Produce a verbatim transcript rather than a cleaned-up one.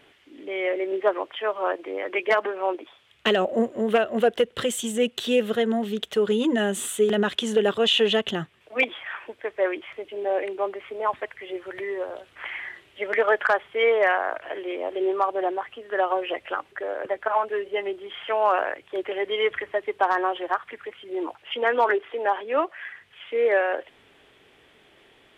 les, les mésaventures des, des guerres de Vendée. Alors, on, on va, on va peut-être préciser qui est vraiment Victorine. C'est la marquise de la Roche-Jacquelin. Oui, tout à fait, oui. C'est une, une bande dessinée en fait que j'ai voulu, euh, j'ai voulu retracer euh, les, les mémoires de la marquise de la Roche-Jacquelin. Donc, euh, la quarante-deuxième édition euh, qui a été rédigée et préfacée par Alain Gérard plus précisément. Finalement, le scénario, c'est... Euh,